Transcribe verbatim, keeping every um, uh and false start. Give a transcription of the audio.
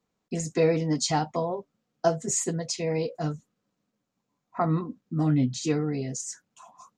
is buried in the chapel of the cemetery of Hormigueros.